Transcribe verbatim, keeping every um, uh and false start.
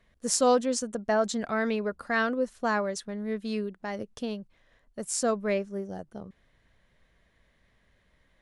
The soldiers of the Belgian army were crowned with flowers when reviewed by the king that so bravely led them.